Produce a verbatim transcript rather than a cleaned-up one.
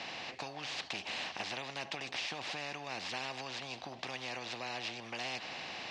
kousky a zrovna tolik šoférů a závozníků pro ně rozváží mléko.